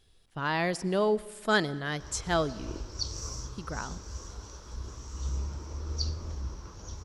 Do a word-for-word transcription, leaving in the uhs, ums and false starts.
Fire's no funnin', I tell you, he growled.